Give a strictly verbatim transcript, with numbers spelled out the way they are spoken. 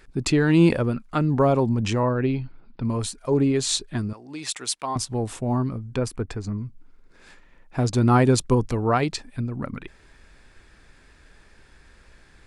The tyranny of an unbridled majority, the most odious and the least responsible form of despotism, has denied us both the right and the remedy.